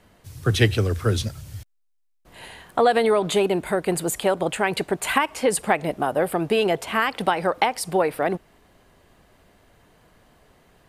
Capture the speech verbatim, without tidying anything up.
particular prisoner. eleven-year-old Jaden Perkins was killed while trying to protect his pregnant mother from being attacked by her ex-boyfriend.